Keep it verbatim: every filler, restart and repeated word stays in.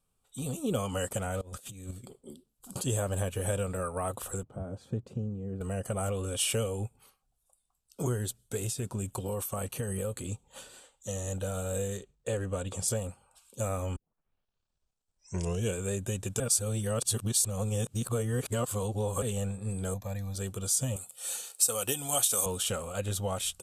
you, you know, American Idol, if you, if you haven't had your head under a rock for the past fifteen years, American Idol is a show where it's basically glorified karaoke, and uh, everybody can sing. Um, well, yeah, they, they did that, so you're also snowing it, and nobody was able to sing. So I didn't watch the whole show. I just watched